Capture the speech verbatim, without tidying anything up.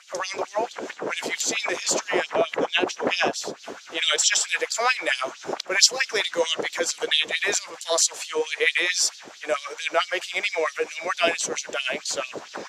around the world. But if you've seen the history of the natural gas, you know, it's just in a decline now, but it's likely to go up because of the it, it is a fossil fuel. It is, you know, they're not making any more of it. No more dinosaurs are dying, so